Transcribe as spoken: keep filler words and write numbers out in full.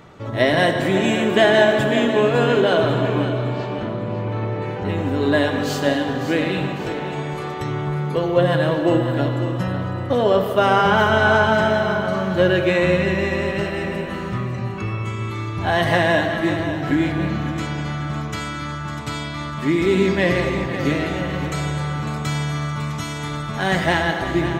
And I dreamed that we were lovers in the lamps and drinks. But when I woke up, oh, I found that again I had been dreaming, dreaming again. I had been